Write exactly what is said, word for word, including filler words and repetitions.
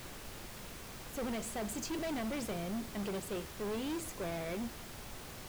So when I substitute my numbers in, I'm going to say three squared